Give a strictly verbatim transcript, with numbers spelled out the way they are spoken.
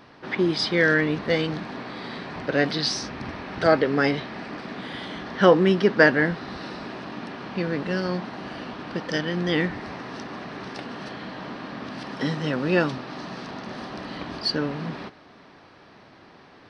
piece here or anything, but I just thought it might help me get better. Here we go. Put that in there. And there we go. So